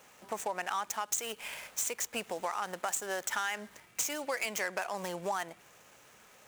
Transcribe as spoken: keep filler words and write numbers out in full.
perform an autopsy. Six people were on the bus at the time. Two were injured, but only one